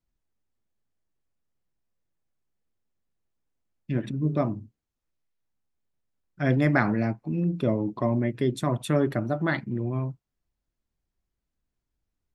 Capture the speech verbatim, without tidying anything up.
Ở trong trung tâm. À, nghe bảo là cũng kiểu có mấy cái trò chơi cảm giác mạnh đúng không?